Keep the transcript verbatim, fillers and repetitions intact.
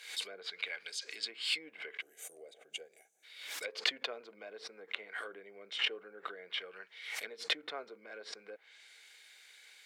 medicine cabinets is a huge victory for West Virginia. That's two tons of medicine that can't hurt anyone's children or grandchildren, and it's two tons of medicine that